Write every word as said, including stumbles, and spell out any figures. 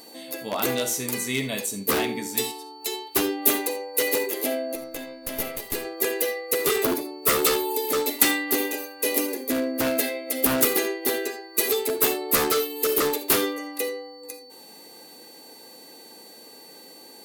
woanders hinsehen als in dein Gesicht.